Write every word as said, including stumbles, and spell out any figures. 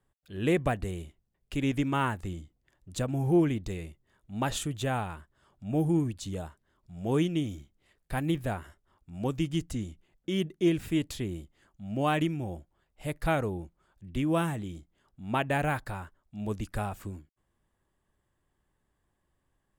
Labor Day, Kirithimathi, Jamhuri Day, Mashujaa, Muhunjia, Muini, Kanitha, Muthigiti, Eid al-Fitr, Mwalimu, Hekalu, Diwali, Madaraka, Muthikafu.